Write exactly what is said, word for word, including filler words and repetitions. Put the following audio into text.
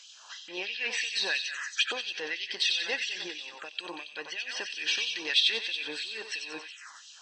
Нельга іх саджаць. Што гэта, вялікі чалавек загінуў, па турмах падзяўся, прыйшоў, ды яшчэ тэрарызуе цэлую